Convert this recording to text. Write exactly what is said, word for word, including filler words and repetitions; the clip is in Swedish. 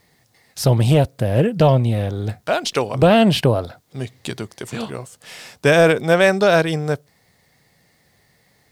som heter Daniel Bernståhl. Bernståhl. Mycket duktig fotograf. Ja. Det är, när vi ändå är inne